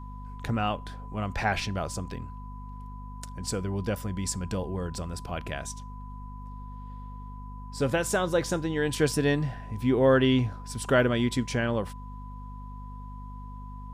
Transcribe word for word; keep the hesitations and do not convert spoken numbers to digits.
come out when I'm passionate about something. And so there will definitely be some adult words on this podcast. So if that sounds like something you're interested in, if you already subscribe to my YouTube channel or